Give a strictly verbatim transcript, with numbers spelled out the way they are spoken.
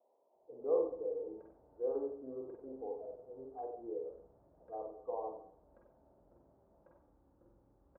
In those days, very few of the people had any idea about astronomy.